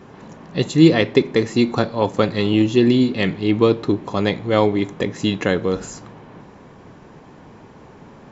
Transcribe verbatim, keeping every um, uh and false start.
actually I take taxi quite often and usually am able to connect well with taxi drivers